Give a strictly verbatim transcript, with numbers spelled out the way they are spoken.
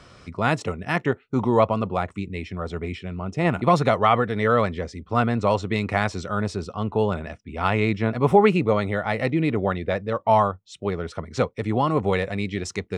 Gladstone, an actor who grew up on the Blackfeet Nation reservation in Montana. You've also got Robert De Niro and Jesse Plemons also being cast as Ernest's uncle and an F B I agent. And before we keep going here, I, I do need to warn you that there are spoilers coming. So if you want to avoid it, I need you to skip this